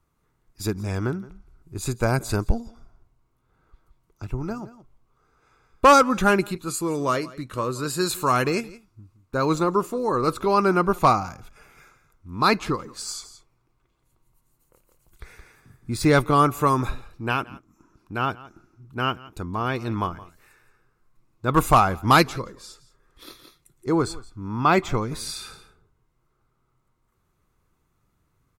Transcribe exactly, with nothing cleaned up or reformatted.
Is it mammon? Is it that simple? I don't know. But we're trying to keep this a little light because this is Friday. That was number four. Let's go on to number five. My choice. You see, I've gone from not, not, not to my and my. Number five, my choice. It was my choice